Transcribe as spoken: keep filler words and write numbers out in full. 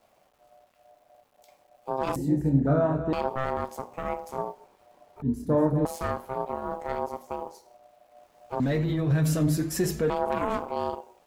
You can go out there, install this, maybe you'll have some success, but